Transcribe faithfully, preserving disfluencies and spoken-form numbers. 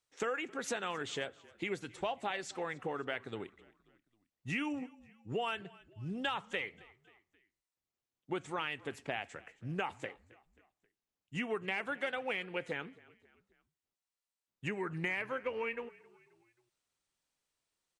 thirty percent ownership. He was the twelfth highest scoring quarterback of the week. You won nothing with Ryan Fitzpatrick. Nothing. You were never going to win with him. You were never going to win.